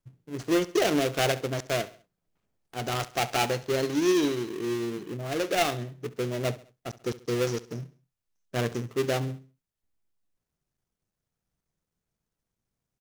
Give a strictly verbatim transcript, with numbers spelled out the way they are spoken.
influenciando, né? O cara começa a dar umas patadas aqui e ali e, e não é legal, né? Dependendo das pessoas, assim, o cara tem que cuidar muito.